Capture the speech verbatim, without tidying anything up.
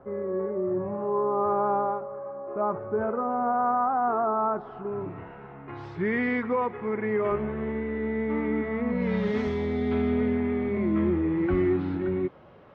Τα φτερά σου σιγοπριονίζει.